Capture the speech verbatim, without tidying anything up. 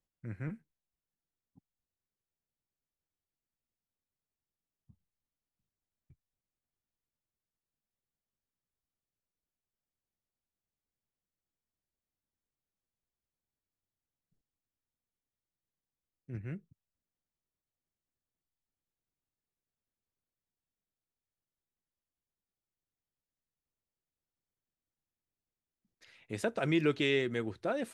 Ujú. Ujú. Exacto, a mí lo que me gustaba de